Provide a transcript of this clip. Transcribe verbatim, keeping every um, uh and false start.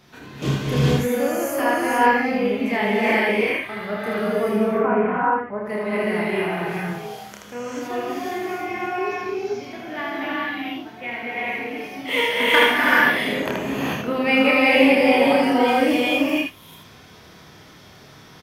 घूमेंगे।